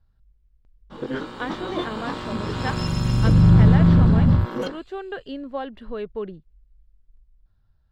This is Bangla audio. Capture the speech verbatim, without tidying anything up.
আসলে আমার সমস্যা, আমি খেলার সময় প্রচণ্ড ইনভলভড হয়ে পড়ি।